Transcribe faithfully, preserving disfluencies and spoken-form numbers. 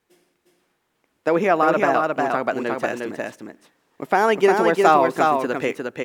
that we hear a lot about when we talk about the New Testament. We're finally getting to where Saul comes into the picture.